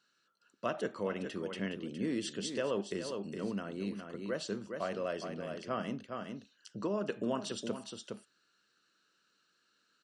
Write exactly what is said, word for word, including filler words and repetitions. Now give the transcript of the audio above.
But according to Eternity News, Costello is no naive progressive, idolizing mankind. God wants us to